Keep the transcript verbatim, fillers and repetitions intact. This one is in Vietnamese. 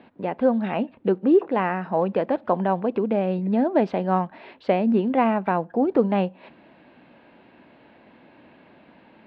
Dạ thưa ông Hải, được biết là hội chợ Tết cộng đồng với chủ đề Nhớ về Sài Gòn sẽ diễn ra vào cuối tuần này.